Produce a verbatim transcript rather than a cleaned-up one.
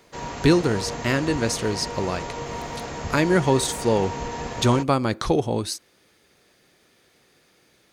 builders and investors alike. I'm your host, Flo, joined by my co-host,